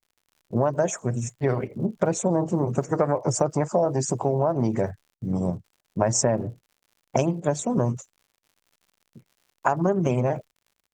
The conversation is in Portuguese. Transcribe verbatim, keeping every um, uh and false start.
Uma das coisas que eu, impressionante, tanto que eu, tava, eu só tinha falado isso com uma amiga minha, mas sério, é impressionante a maneira.